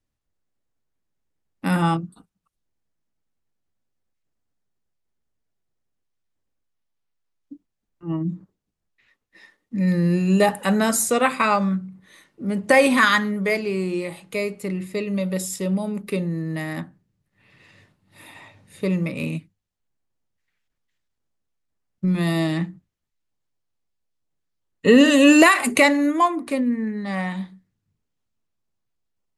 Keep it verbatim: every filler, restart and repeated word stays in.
اه. مم. لا انا الصراحة م- م- تايهة عن بالي حكاية الفيلم، بس ممكن آه، فيلم ايه؟ ما لا كان ممكن. آه،